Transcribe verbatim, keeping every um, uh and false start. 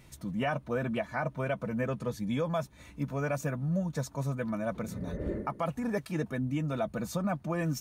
estudiar, poder viajar, poder aprender otros idiomas y poder hacer muchas cosas de manera personal. A partir de aquí, dependiendo de la persona, pueden